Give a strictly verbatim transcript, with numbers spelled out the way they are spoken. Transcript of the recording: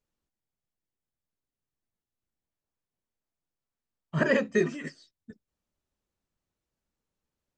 अरे तेरी।